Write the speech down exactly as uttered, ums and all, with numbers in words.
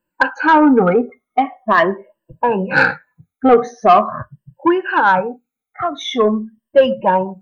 A tawnwyd effaith eich, glywsoch, hwyrhau, calsiwm, deugain.